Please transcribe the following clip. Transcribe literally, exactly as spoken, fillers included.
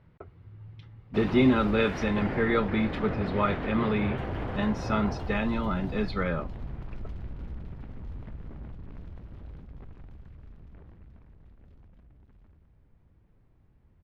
Dedina lives in Imperial Beach with his wife Emily and sons Daniel and Israel.